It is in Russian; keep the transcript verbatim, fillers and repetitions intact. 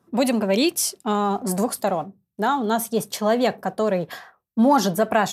Будем говорить э, с двух сторон. Да? У нас есть человек, который может запрашивать